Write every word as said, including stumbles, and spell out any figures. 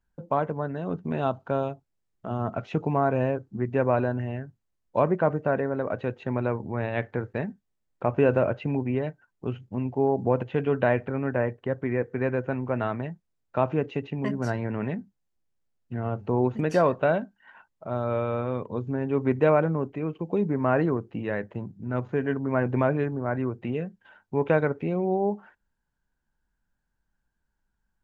Part one है, उसमें आपका अ, अक्षय कुमार है, विद्या बालन है, और भी काफी सारे मतलब अच्छे अच्छे मतलब वो हैं, एक्टर्स हैं। काफी ज्यादा अच्छी मूवी है। उस उनको बहुत अच्छे जो डायरेक्टर उन्होंने डायरेक्ट किया, प्रिय प्रियदर्शन उनका नाम है। काफी अच्छी अच्छी मूवी बनाई अच्छा। है उन्होंने। अ, तो उसमें क्या अच्छा। होता है, अ, उसमें जो विद्या बालन होती है उसको कोई बीमारी होती है, आई थिंक नर्व से रिलेटेड बीमारी, दिमाग से रिलेटेड बीमारी होती है। वो क्या करती है, वो